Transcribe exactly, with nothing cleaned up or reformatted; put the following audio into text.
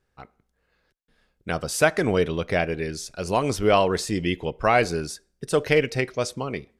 Now, the second way to look at it is, as long as we all receive equal prizes, it's okay to take less money.